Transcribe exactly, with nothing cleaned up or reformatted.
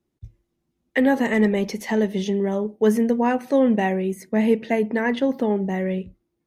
Another animated television role was in "The Wild Thornberrys", where he played Nigel Thornberry.